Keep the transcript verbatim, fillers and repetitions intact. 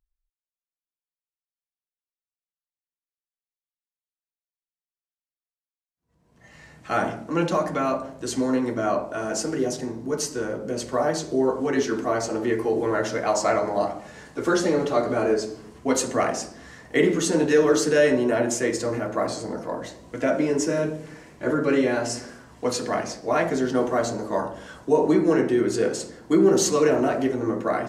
Hi, I'm going to talk about this morning about uh, somebody asking what's the best price or what is your price on a vehicle when we're actually outside on the lot. The first thing I'm going to talk about is what's the price. eighty percent of dealers today in the United States don't have prices on their cars. With that being said, everybody asks what's the price. Why? Because there's no price on the car. What we want to do is this. We want to slow down not giving them a price.